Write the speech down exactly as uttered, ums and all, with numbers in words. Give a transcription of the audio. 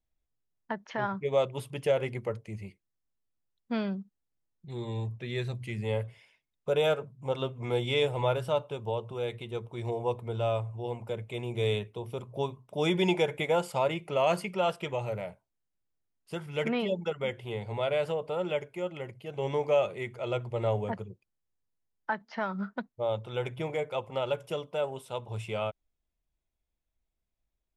अच्छा। उसके बाद उस बेचारे की पड़ती थी। हम्म। हम्म तो ये सब चीजें हैं। पर यार मतलब मैं ये हमारे साथ तो बहुत हुआ है कि जब कोई होमवर्क मिला वो हम करके नहीं गए तो फिर को, कोई भी नहीं करके गया, सारी क्लास ही क्लास के बाहर है, सिर्फ लड़कियां नहीं। अंदर बैठी हैं। हमारे ऐसा होता है ना, लड़के और लड़कियां दोनों का एक अलग बना हुआ है अ- ग्रुप। अच्छा। हाँ, तो लड़कियों का एक अपना अलग चलता है, वो सब होशियार।